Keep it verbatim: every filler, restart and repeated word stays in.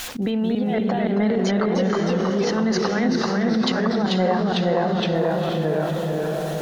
bi mila hemeretziko gizonezkoen txalo batera.